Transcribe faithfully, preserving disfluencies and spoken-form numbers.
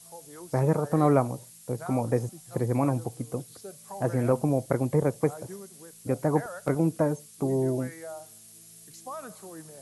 Pues hace rato no hablamos, entonces como desestresémonos un poquito, haciendo como preguntas y respuestas. Yo te hago preguntas, tú